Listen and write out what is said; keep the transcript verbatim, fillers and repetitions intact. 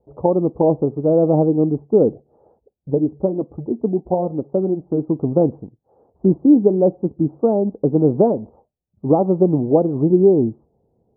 caught in the process without ever having understood that he's playing a predictable part in a feminine social convention. So he sees the let's just be friends as an event rather than what it really is.